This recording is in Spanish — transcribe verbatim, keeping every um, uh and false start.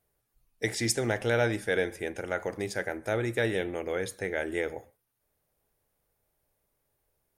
Existe una clara diferencia entre la cornisa cantábrica y el noroeste gallego.